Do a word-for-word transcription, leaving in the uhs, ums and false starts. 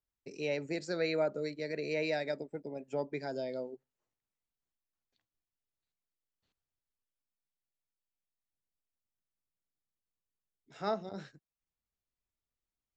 AI फिर से वही बात हो गई कि अगर एआई आ गया तो फिर तुम्हारी जॉब भी खा जाएगा वो। हाँ हाँ।